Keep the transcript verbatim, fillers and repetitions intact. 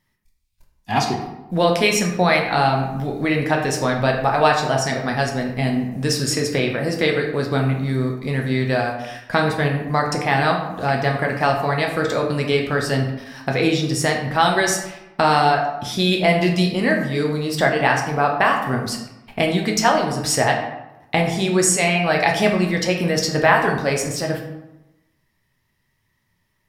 Ask me. Well, case in point, um, we didn't cut this one, but I watched it last night with my husband, and this was his favorite. His favorite was when you interviewed uh, Congressman Mark Takano, uh, Democrat of California, first openly gay person of Asian descent in Congress. Uh, he ended the interview when you started asking about bathrooms, and you could tell he was upset, and he was saying, like, I can't believe you're taking this to the bathroom place instead of